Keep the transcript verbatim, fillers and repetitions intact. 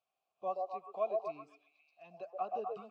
positive qualities, and the other deep